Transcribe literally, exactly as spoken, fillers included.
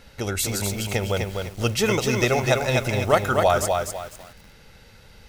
regular season weekend when legitimately they don't have anything record-wise.